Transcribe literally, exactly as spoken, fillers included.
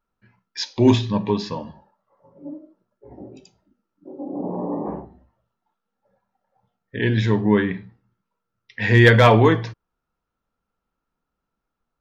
exposto na posição. Ele jogou aí rei agá oito.